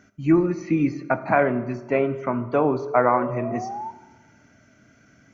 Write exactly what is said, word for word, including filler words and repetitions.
Ulysses' apparent disdain from those around him is